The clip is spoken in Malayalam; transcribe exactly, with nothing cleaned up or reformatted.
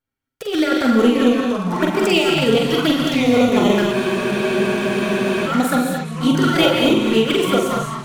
ഇല്ലാത്ത മുറികളും അവർക്ക് ചെയ്യാത്ത ഇലക്ട്രിക്കൽ പ്രശ്നങ്ങളും കാരണം താമസം ഇതുവരെ ഒരു പേടി സ്വസ്ഥ